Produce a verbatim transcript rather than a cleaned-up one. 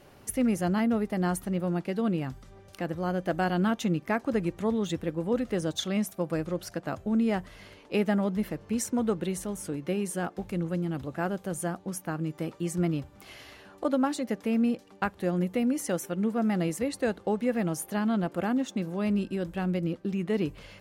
Стими за најновите настани во Македонија, каде владата бара начини како да ги продолжи преговорите за членство во Европската Унија. Еден од нив е писмо до Брисел со идеи за укинување на блокадата за уставните измени. Од домашните теми, актуелни теми, се осврнуваме на извештајот објавен од страна на поранешни воени и одбранбени лидери